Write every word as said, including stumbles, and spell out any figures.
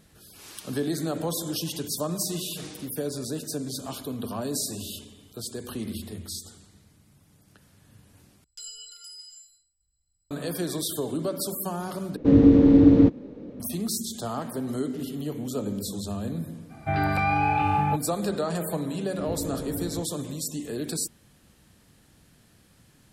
Und wir lesen in Apostelgeschichte zwanzig, die Verse sechzehn bis achtunddreißig, das ist der Predigtext. An Ephesus vorüberzufahren, am Pfingsttag, wenn möglich, in Jerusalem zu sein, und sandte daher von Milet aus nach Ephesus und ließ die Ältesten